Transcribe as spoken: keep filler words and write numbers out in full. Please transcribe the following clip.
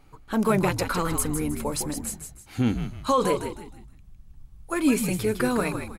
I'm going, I'm going back, back to call in some reinforcements. Hmm. Hold it. Where do you think you're going?